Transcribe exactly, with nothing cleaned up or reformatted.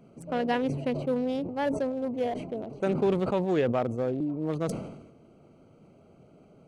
z kolegami, z przyjaciółmi. Bardzo lubię śpiewać. Ten chór wychowuje bardzo i można